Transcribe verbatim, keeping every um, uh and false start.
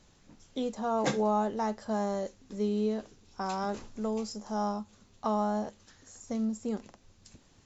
It was like they are lost or something.